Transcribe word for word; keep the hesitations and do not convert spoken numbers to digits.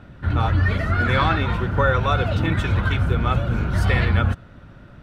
Uh, and the awnings require a lot of tension to keep them up and standing up.